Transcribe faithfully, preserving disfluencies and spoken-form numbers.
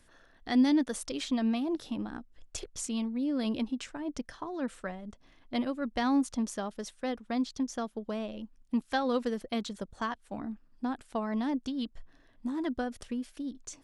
And then at the station a man came up, tipsy and reeling, and he tried to collar Fred, and overbalanced himself as Fred wrenched himself away, and fell over the edge of the platform, not far, not deep, not above three feet,